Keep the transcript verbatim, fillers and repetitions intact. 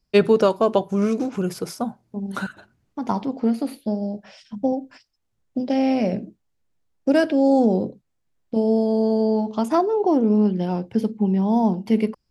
애 보다가 막 울고 그랬었어. 어, 아, 나도 그랬었어. 어, 근데 그래도 너가 사는 거를 내가 옆에서 보면 되게